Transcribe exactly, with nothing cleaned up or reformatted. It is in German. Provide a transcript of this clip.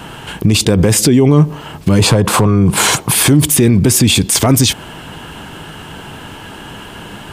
nicht der beste Junge, weil ich halt von fünfzehn bis ich zwanzig